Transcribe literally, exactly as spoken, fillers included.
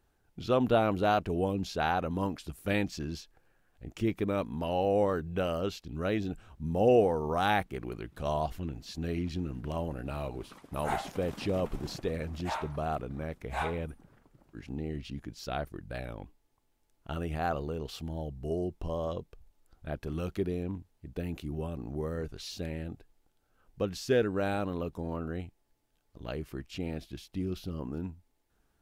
sometimes out to one side amongst the fences and kicking up more dust and raising more racket with her coughing and sneezing and blowing her nose. And always fetch up with a stand just about a neck ahead, as near as you could cipher down. And he had a little small bull pup that to look at him, you'd think he wasn't worth a cent, but to sit around and look ornery, and lay for a chance to steal something.